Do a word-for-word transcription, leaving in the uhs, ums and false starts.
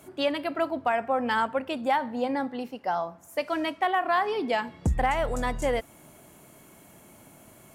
tiene que preocupar por nada porque ya viene amplificado. Se conecta a la radio y ya trae un H D